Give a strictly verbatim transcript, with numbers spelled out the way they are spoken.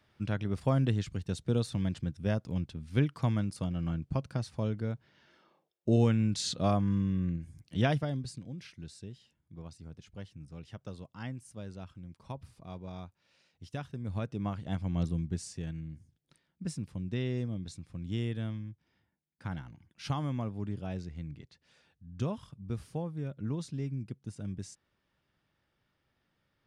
Guten Tag, liebe Freunde, hier spricht der Spiros von Mensch mit Wert und willkommen zu einer neuen Podcast-Folge. Und ähm, ja, ich war ja ein bisschen unschlüssig, über was ich heute sprechen soll. Ich habe da so ein, zwei Sachen im Kopf, aber ich dachte mir, heute mache ich einfach mal so ein bisschen, ein bisschen von dem, ein bisschen von jedem. Keine Ahnung. Schauen wir mal, wo die Reise hingeht. Doch bevor wir loslegen, gibt es ein bisschen